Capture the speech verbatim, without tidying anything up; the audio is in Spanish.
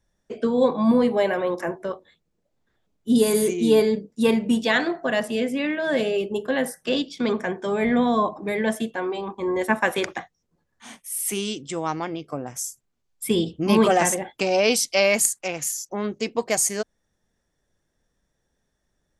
Estuvo muy buena, me encantó. Y el, y Sí, el, y el villano, por así decirlo, de Nicolas Cage, me encantó verlo, verlo así también, en esa faceta. sí, yo amo a Nicolás. Sí, muy Nicolas carga. Cage es, es un tipo que ha sido